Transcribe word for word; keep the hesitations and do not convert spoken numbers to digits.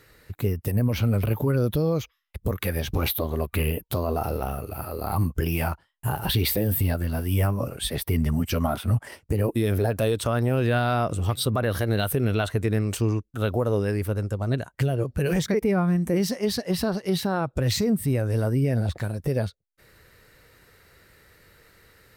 que tenemos en el recuerdo todos, porque después todo lo que, toda la, la, la, la amplia asistencia de la D I A se extiende mucho más, ¿no? Pero y en treinta y ocho años ya son varias generaciones las que tienen su recuerdo de diferente manera. Claro, pero es que efectivamente es, es, esa, esa presencia de la D I A en las carreteras